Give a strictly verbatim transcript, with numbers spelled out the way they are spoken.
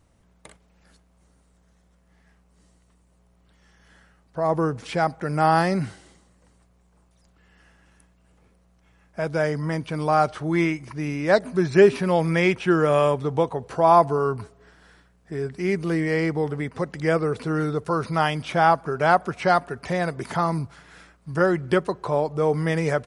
Proverbs chapter nine. As I mentioned last week, the expositional nature of the book of Proverbs is easily able to be put together through the first nine chapters. After chapter ten, it becomes very difficult, though many have